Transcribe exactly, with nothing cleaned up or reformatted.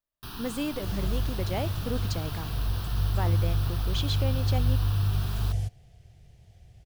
مزید بڑھنے کی بجائے رک جائے گا۔ والدین کو کوشش کرنی چاہیے